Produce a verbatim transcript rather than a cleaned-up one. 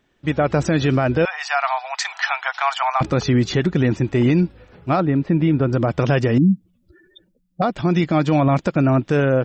Bidata Sanjimanda, Jara Mountain Kanga Kanjong Lantashi, Cheduk Lensintain, Malim Tindim Donza Batalajain. At Handi Kanjong Lantakanant,